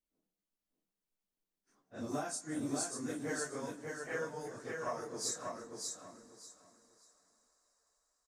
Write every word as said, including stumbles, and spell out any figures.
And the last reading is from the parable of the prodigal son.